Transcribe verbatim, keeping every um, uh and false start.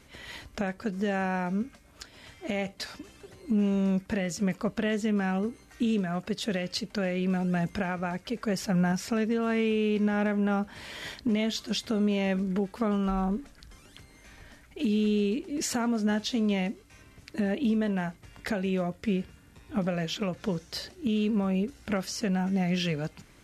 Tako da, eto, prezime ko prezime, ali ime, opet ću reći, to je ime od moje prabake koje sam nasledila i naravno nešto što mi je bukvalno i samo značenje e, imena Kaliopi obeležilo put i moj profesionalni, a i život.